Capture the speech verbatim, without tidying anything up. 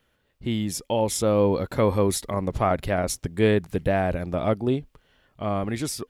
He's also a co-host on the podcast The Good, The Dad, and The Ugly. Um, and he's just